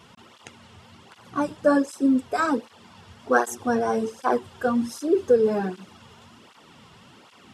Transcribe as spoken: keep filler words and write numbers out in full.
I told him that was what I had come here to learn.